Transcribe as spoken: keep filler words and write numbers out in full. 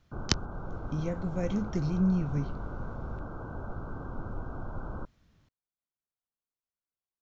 Я говорю, ты ленивый.